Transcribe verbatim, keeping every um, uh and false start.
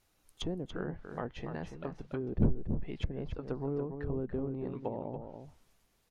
Jennifer, Marchioness of the Bude, patroness of the Royal Caledonian Ball.